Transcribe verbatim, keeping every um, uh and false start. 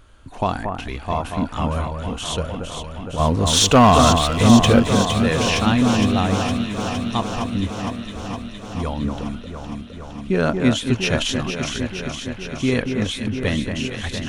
Quietly half an hour or so, while the stars entered their shining light up yonder. Here is the chestnut tree, here is the bench at its